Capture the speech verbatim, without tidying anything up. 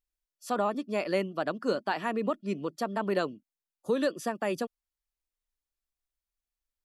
Sau đó nhích nhẹ lên và đóng cửa tại hai mươi mốt nghìn một trăm năm mươi đồng. Khối lượng sang tay trong